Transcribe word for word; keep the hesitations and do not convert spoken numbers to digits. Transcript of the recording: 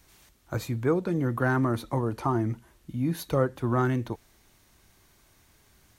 As you build on your grammars over time, you start to run into